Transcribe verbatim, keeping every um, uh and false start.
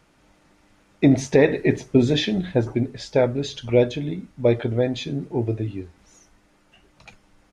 Instead, its position has been established gradually by convention over the years.